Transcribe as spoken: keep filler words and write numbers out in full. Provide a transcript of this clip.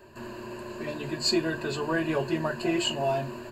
And you can see that there's a radial demarcation line